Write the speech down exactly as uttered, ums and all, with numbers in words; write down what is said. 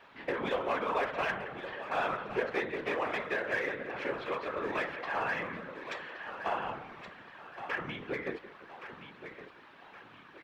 And we don't want to go a lifetime. Um, if they if they want to make their day, and if it was going to a lifetime, um, like it's